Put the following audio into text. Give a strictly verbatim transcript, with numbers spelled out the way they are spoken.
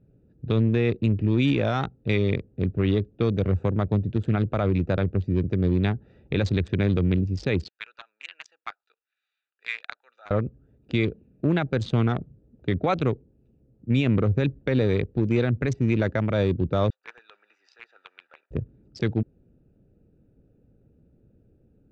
donde incluía eh, el proyecto de reforma constitucional para habilitar al presidente Medina en las elecciones del dos mil dieciséis. Pero también en ese pacto eh, acordaron que una persona, que cuatro miembros del P L D pudieran presidir la Cámara de Diputados desde el dos mil dieciséis al dos mil veinte. Se cumplió